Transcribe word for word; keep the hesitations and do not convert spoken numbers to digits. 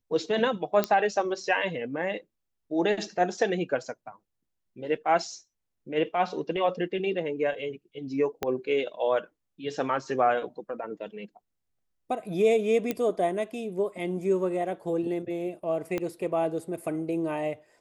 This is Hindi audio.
उसमें ना बहुत सारे समस्याएं हैं, मैं पूरे स्तर से नहीं कर सकता हूँ। मेरे पास मेरे पास उतनी ऑथोरिटी नहीं रहेंगे एनजीओ खोल के और ये समाज सेवाओं को प्रदान करने का। पर ये ये भी तो होता है ना कि वो एनजीओ वगैरह खोलने में और फिर उसके बाद उसमें फंडिंग आए,